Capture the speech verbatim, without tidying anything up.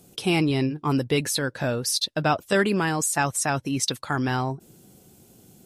Canyon on the Big Sur coast, about thirty miles south-southeast of Carmel.